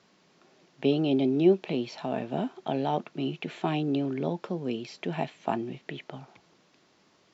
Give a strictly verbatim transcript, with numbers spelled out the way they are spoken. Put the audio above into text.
Being in a new place, however, allowed me to find new local ways to have fun with people.